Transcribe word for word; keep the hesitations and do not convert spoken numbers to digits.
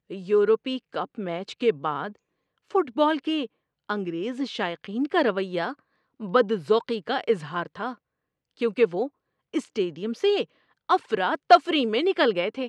یورپی cup match کے بعد فٹ بال کے انگریز شائقین کا رویہ بدذوقی کا اظہار تھا کیونکہ وہ اسٹیڈیم سے افراتفری میں نکل گئے تھے۔